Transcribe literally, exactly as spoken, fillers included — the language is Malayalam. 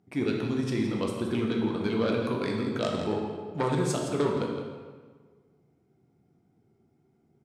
ഇറക്കുമതി ചെയ്യുന്ന വസ്തുക്കളുടെ ഗുണനിലവാരം കുറയുന്നത് കാണുമ്പോൾ വളരെ സങ്കടമുണ്ട്.